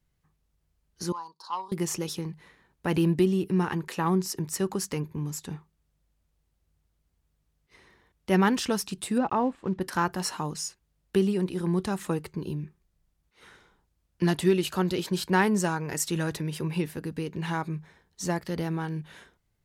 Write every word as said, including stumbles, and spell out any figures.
So ein trauriges Lächeln, bei dem Billy immer an Clowns im Zirkus denken musste. Der Mann schloss die Tür auf und betrat das Haus. Billy und ihre Mutter folgten ihm. »Natürlich konnte ich nicht Nein sagen, als die Leute mich um Hilfe gebeten haben«, sagte der Mann.